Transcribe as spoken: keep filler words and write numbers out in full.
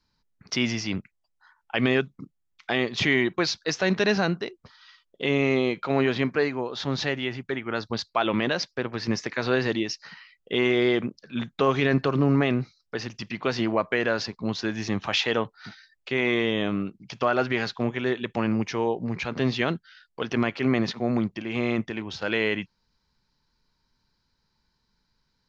Sí, sí, sí. Hay medio, eh, sí, pues está interesante. Eh, como yo siempre digo, son series y películas pues palomeras, pero pues en este caso de series, eh, todo gira en torno a un men, pues el típico así guaperas, eh, como ustedes dicen, fachero, que, mm, que todas las viejas como que le, le ponen mucho, mucha atención por el tema de que el men es como muy inteligente, le gusta leer y